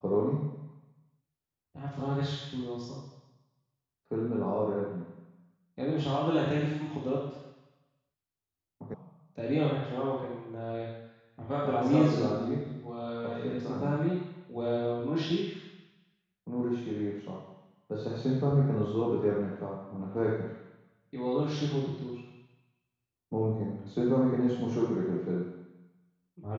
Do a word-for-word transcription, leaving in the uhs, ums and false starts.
فراني. عارف انا ما جاش في الفيلم ده اصلا. فيلم العار يا ابني. يا ابني مش العرض اللي هيتاجر فيه مخدرات؟ تقريبا ما كانش معاه، هو كان آه، محمود عبد محمود عبد العزيز و... العزيز وحسين وحسين فهمي فهمي و- ونور الشريف. ونور الشريف صح. بس حسين فهمي كان الضابط يا ابني بتاعهم انا فاكر. يبقى نور الشريف هو الدكتور. ممكن حسين فهمي كان اسمه شكري في الفيلم.